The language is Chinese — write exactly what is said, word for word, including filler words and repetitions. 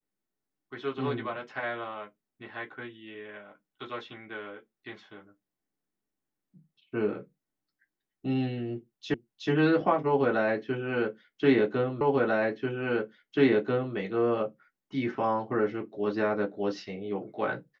回收之后你把它嗯，拆了，你还可以制造新的电池呢。是的。嗯，其实话说回来，就是这也跟说回来，就是这也跟每个地方或者是国家的国情有关。